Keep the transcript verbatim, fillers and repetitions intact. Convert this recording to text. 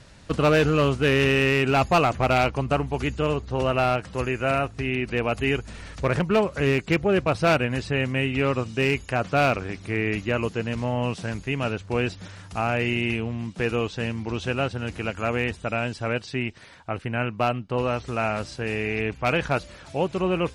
Otra vez los de La Pala para contar un poquito toda la actualidad y debatir, por ejemplo, eh, qué puede pasar en ese Major de Qatar, que ya lo tenemos encima. Después hay un P dos en Bruselas en el que la clave estará en saber si al final van todas las eh, parejas. Otro de los